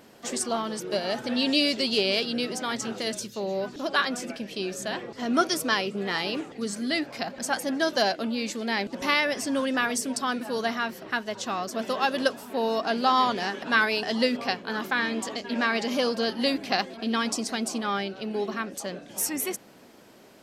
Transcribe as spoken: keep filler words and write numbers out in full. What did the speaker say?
Trislana's birth, and you knew the year, you knew it was nineteen thirty-four. Put that into the computer. Her mother's maiden name was Luca, so that's another unusual name. The parents are normally married sometime before they have, have their child, so I thought I would look for Alana marrying a Luca, and I found he married a Hilda Luca in nineteen twenty-nine in Wolverhampton. So is this